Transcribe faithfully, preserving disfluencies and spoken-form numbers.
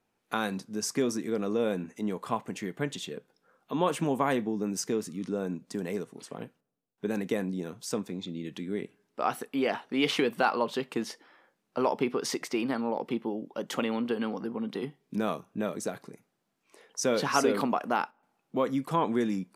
and the skills that you're going to learn in your carpentry apprenticeship are much more valuable than the skills that you'd learn doing A-levels, right? But then again, you know, some things you need a degree. But I th- yeah, the issue with that logic is a lot of people at sixteen and a lot of people at twenty-one don't know what they want to do. No, no, exactly. So, so how so, do we combat that? Well, you can't really